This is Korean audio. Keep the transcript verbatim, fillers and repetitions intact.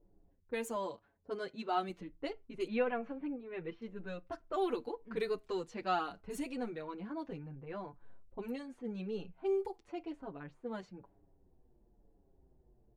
그래서 저는 이 마음이 들 때 이제 이어량 선생님의 메시지도 딱 떠오르고 음. 그리고 또 제가 되새기는 명언이 하나 더 있는데요. 법륜 스님이 행복 책에서 말씀하신 거